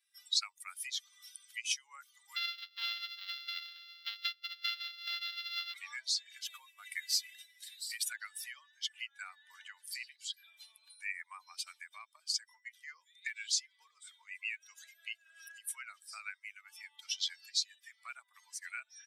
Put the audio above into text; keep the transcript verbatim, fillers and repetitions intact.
San Francisco. Be sure to wear. Scott McKenzie. Esta canción, escrita por John Phillips, de Mamas and the Papas, se convirtió en el símbolo del movimiento hippie y fue lanzada en mil novecientos sesenta y siete para promocionar